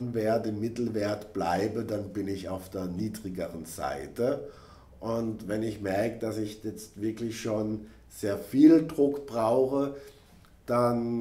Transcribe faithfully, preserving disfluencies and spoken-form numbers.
Wert im Mittelwert bleibe, dann bin ich auf der niedrigeren Seite. Und wenn ich merke, dass ich jetzt wirklich schon sehr viel Druck brauche, dann